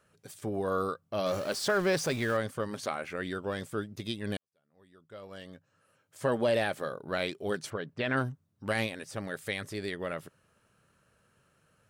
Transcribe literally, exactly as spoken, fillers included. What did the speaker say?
for a, a service, like you're going for a massage, or you're going for to get your nails done, or you're going for whatever, right? Or it's for a dinner, right? And it's somewhere fancy that you're going to.